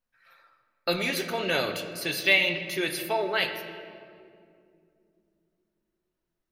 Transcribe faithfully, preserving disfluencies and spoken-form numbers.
A musical note sustained to its full length.